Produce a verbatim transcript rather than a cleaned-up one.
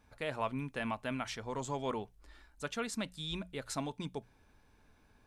Také hlavním tématem našeho rozhovoru. Začali jsme tím, jak samotný pop...